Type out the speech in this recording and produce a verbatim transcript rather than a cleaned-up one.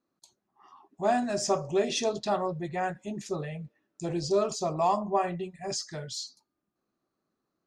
When a subglacial tunnel began infilling, the results are long winding eskers.